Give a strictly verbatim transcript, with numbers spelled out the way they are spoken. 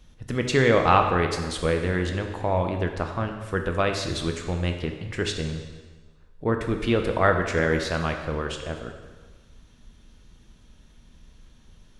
If the material operates in this way, there is no call either to hunt for devices which will make it interesting, or to appeal to arbitrary semi-coerced effort.